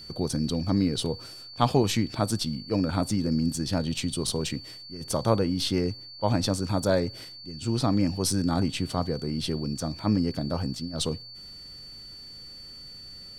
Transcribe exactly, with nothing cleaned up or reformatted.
过程中，他们也说他后续他自己用了他自己的名字下去去做搜寻，也找到了一些包含像是他在脸书上面或是哪里去发表的一些文章，他们也感到很惊讶，说